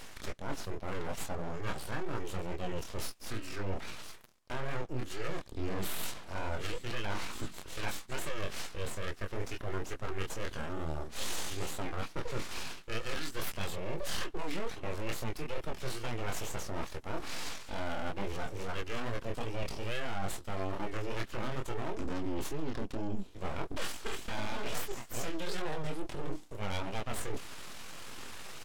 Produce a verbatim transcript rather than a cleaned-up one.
je pense qu'on parle de la salle Marsan, nous avons dans notre studio Alain Oudier. Yes. Euh, il est là. C'est là. Là, c'est, c'est quelqu'un qui connaît un petit peu le métier quand même. Je sais pas. Élise Descageon. Bonjour. Vous êtes tous deux co-présidents de l'association Artepa. Euh, donc, vous allez bien, on est content de vous retrouver. Euh, c'est un rendez-vous récurrent maintenant. Ben, nous aussi, on est content. Voilà. Euh, c'est le deuxième rendez-vous pour nous. Voilà, on va passer.